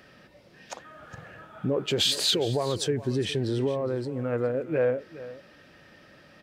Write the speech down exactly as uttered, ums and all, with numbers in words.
not just sort of one or two positions as well. There's, you know, they're, they're